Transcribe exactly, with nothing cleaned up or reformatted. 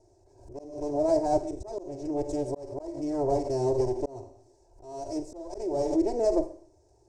than, than what I have in television, which is like right here, right now, get it done. Uh, and so anyway, we didn't have a